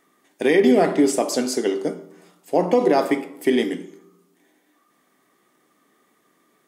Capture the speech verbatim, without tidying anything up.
radio active സബ്സ്റ്റൻസുകൾക്ക് photographic ഫിലിമിൽ